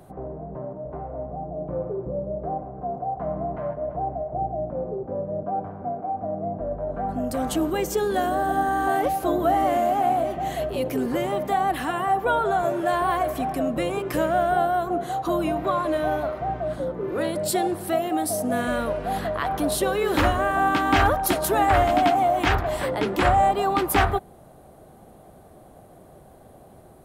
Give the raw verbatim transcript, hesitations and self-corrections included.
Don't you waste your life away. You can live that high roller life. You can become who you wanna. Rich and famous now. I can show you how to trade and get you on top of